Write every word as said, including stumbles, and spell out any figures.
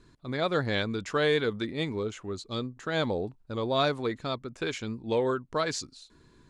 On the other hand, the trade of the English was untrammeled, and a lively competition lowered prices.